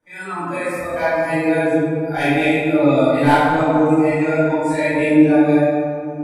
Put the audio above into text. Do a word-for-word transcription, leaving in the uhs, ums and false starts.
Então, इस प्रकार दिखाई दे रहा है जो आईटीआई इलाहाबाद बोर्ड दिखाई दे रहा है, कौन सा आईटीआई मिला हुआ है।